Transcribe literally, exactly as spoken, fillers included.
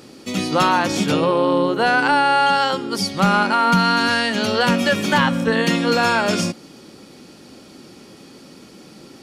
So I show them a smile, and if nothing less,